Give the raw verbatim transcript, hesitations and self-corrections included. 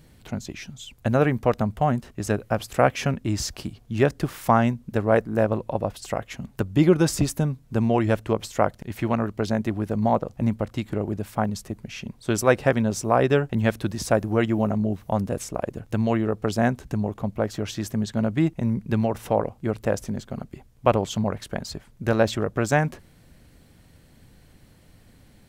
transitions. Another important point is that abstraction is key. You have to find the right level of abstraction. The bigger the system, the more you have to abstract if you want to represent it with a model, and in particular with a finite state machine. So it's like having a slider, and you have to decide where you want to move on that slider. The more you represent, the more complex your system is going to be, and the more thorough your testing is going to be, but also more expensive. The less you represent,